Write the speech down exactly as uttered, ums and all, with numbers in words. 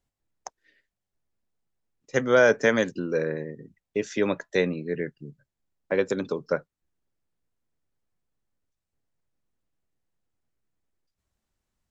تحب بقى تعمل آه، ايه في يومك التاني غير الحاجات اللي انت قلتها؟